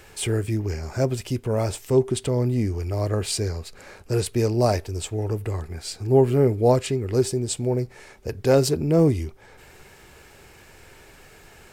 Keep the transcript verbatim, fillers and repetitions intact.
serve you well. Help us to keep our eyes focused on you and not ourselves. Let us be a light in this world of darkness. And Lord, if there's anyone watching or listening this morning that doesn't know you,